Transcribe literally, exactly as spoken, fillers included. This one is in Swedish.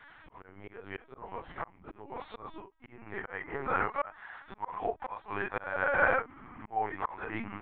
man är medveten om vad händer då, så in i väggen där uppe. Så man hoppas på lite mojnande vind.